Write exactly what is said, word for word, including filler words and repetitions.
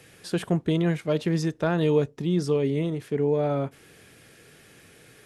seus companions vai te visitar, né? Ou a Triss, ou a Yennefer, ou a